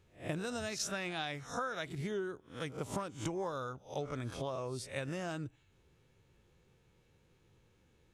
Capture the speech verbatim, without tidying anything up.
And then the next thing I heard, I could hear like the front door open and close, and then